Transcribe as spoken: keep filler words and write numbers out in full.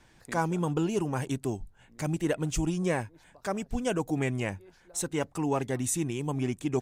Kami membeli rumah itu. Kami tidak mencurinya. Kami punya dokumennya. Setiap keluarga di sini memiliki dokumen.